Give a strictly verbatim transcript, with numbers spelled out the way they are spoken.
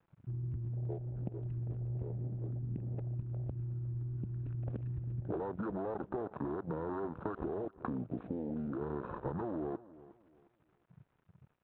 Well, I'm getting a lot of thoughts here, and I'd rather take a hot two before we, uh, I know, uh,